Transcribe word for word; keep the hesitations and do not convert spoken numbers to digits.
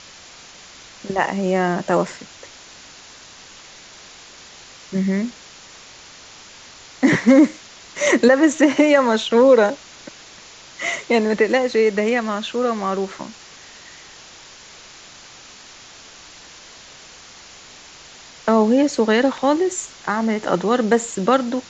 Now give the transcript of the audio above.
لا، هي توفت. مهم. لا بس هي مشهورة. يعني ما تقلقش، ايه ده، هي مشهورة ومعروفة. اه، وهي صغيرة خالص عملت أدوار، بس برضو